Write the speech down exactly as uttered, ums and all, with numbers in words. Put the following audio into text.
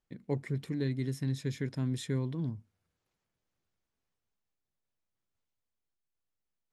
E, O kültürle ilgili seni şaşırtan bir şey oldu mu?